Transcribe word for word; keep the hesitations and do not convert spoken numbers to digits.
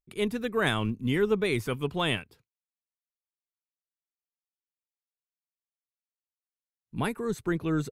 into the ground near the base of the plant. Micro sprinklers